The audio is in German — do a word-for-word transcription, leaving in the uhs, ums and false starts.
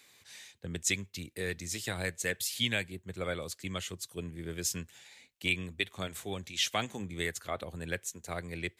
Damit sinkt die, äh, die Sicherheit. Selbst China geht mittlerweile aus Klimaschutzgründen, wie wir wissen, gegen Bitcoin vor. Und die Schwankungen, die wir jetzt gerade auch in den letzten Tagen erlebt